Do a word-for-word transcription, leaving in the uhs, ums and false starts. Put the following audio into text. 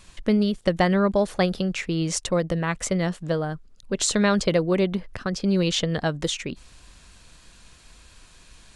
beneath the venerable flanking trees toward the Maxineff villa, which surmounted a wooded continuation of the street.